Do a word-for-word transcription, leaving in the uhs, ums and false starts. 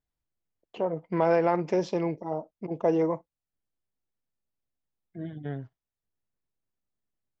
Claro, más adelante ese nunca, nunca llegó. Mm,